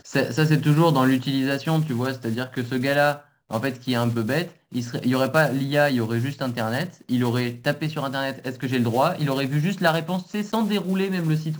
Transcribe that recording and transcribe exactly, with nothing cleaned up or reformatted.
Ça, ça, c'est toujours dans l'utilisation, tu vois. C'est-à-dire que ce gars-là, en fait, qui est un peu bête, il serait, il y aurait pas l'I A, il y aurait juste Internet. Il aurait tapé sur Internet, est-ce que j'ai le droit? Il aurait vu juste la réponse, c'est sans dérouler même le site